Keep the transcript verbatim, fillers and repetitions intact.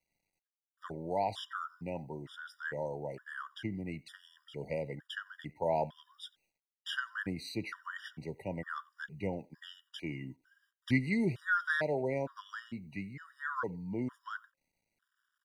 roster numbers as they are right now. Too many teams are having too many problems. Too many situations are coming up that don't need to. Do you hear that around the league? Do you hear a movement